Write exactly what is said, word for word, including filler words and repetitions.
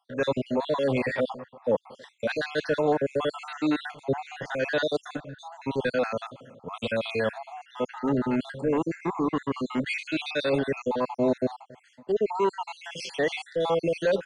الله حق فلا تغرنكم الحياة الدنيا ولا يغرنكم بالله الغرور إن الشيطان لكم